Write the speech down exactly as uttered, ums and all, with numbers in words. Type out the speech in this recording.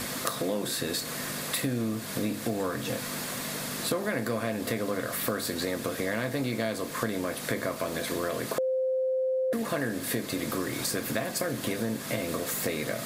closest to the origin. So we're going to go ahead and take a look at our first example here, and I think you guys will pretty much pick up on this really quick. two hundred fifty degrees, if that's our given angle theta,